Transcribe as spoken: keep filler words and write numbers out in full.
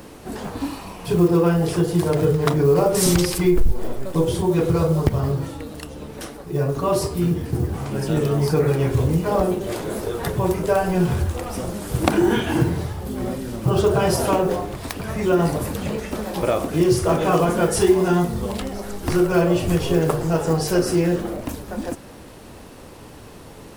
Przygotowanie sesji zapewne Biuro Rady Miejskiej, obsługę prawną pan Jankowski, mam nadzieję, że nikogo nie pominąłem w powitaniu. Proszę Państwa, chwila jest taka wakacyjna, zebraliśmy się na tę sesję